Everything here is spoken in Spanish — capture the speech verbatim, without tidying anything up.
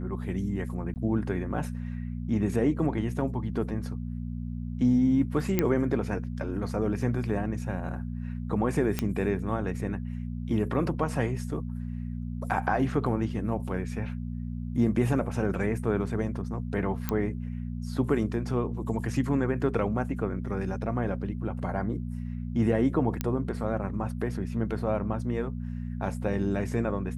brujería, como de culto y demás. Y desde ahí como que ya está un poquito tenso. Y pues sí, obviamente los, ad- los adolescentes le dan esa, como ese desinterés, ¿no? A la escena. Y de pronto pasa esto. a- Ahí fue como dije, no puede ser. Y empiezan a pasar el resto de los eventos, ¿no? Pero fue súper intenso, fue como que sí fue un evento traumático dentro de la trama de la película para mí. Y de ahí como que todo empezó a agarrar más peso y sí me empezó a dar más miedo hasta el- la escena donde